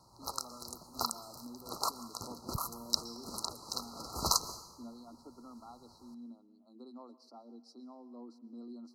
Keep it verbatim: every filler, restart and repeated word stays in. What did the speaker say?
Magazine and, and getting all excited, seeing all those millions